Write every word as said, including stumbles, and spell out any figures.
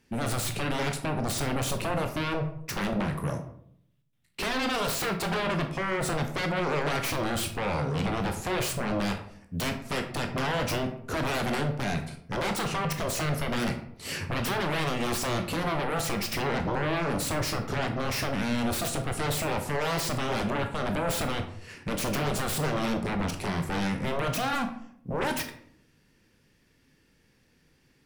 You as a security expert with a cybersecurity firm, Trend Micro. Canada is set to go to the polls in a federal election this fall. You know, the first one that deepfake technology could have an impact. And that's a huge concern for many. Regina Reilly is a Canada Research Chair at Law and Social Cognition and Assistant Professor of Philosophy at York University, and she joins us in the Unpublished Cafe. And Regina, which